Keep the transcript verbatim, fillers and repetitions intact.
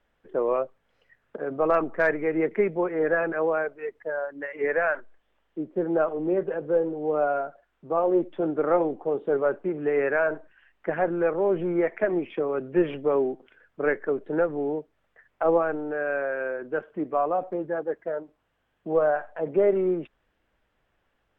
بەڵام کارگەریەکەی بۆ ئێران ئەوە بێ کە لە ئێران ئیتر ناومێد ئەبن و باڵی توندڕە و کۆنسەرواتیڤ لە ئێران کە هەر لە ڕۆژی یەکەمیشەوە دژ بە و ڕێکەوتنە بوو ئەوان دەستی باڵا پەیدا دەکەن و ئەگەری